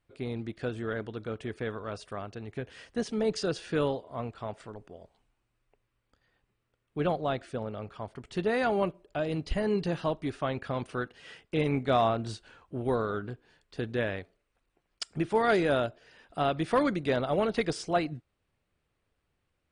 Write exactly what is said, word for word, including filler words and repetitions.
because you were able to go to your favorite restaurant and you could. This makes us feel uncomfortable. We don't like feeling uncomfortable. Today I want, I intend to help you find comfort in God's Word today. Before I, uh, uh, before we begin, I want to take a slight